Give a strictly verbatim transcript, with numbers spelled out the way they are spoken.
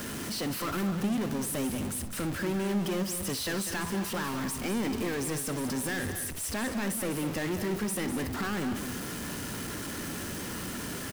For unbeatable savings, from premium gifts to show-stopping flowers and irresistible desserts, start by saving thirty-three percent with Prime.